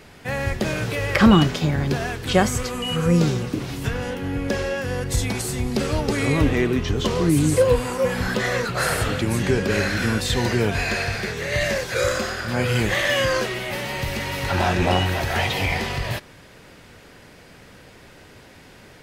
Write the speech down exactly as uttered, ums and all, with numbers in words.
Come on, Karen. Just breathe. Come on, Haley. Just breathe. You're doing good, baby. You're doing so good. I'm right here. Come on, Mom. I'm right here.